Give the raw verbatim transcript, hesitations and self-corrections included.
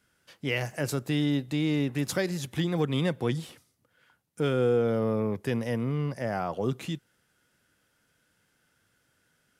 Ja, altså det, det, det er tre discipliner, hvor den ene er brie, øh, den anden er rødkit,